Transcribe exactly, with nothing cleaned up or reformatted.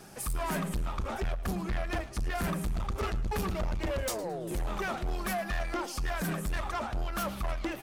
T'es pour les tiennes, tout le monde en est. T'es pour les Rachel, c'est comme pour l'enfant.